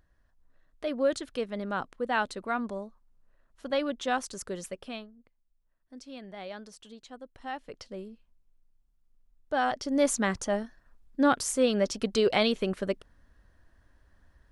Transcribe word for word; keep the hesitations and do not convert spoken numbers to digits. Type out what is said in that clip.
They would have given him up without a grumble, for they were just as good as the king, and he and they understood each other perfectly. But in this matter, not seeing that he could do anything for the